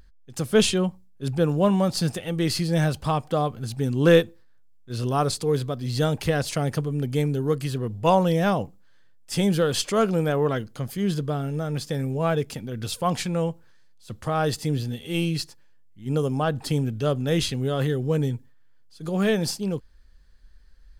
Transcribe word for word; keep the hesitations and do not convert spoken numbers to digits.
It's official. It's been one month since the N B A season has popped up, and it's been lit. There's a lot of stories about these young cats trying to come up in the game. The rookies that were balling out. Teams are struggling that we're like confused about and not understanding why they can't. They're dysfunctional. Surprise teams in the East. You know, the my team, the Dub Nation, we all here winning. So go ahead and, you know,